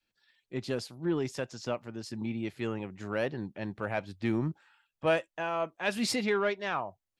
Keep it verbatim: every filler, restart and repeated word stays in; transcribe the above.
it just really sets us up for this immediate feeling of dread and, and perhaps doom. But uh, as we sit here right now,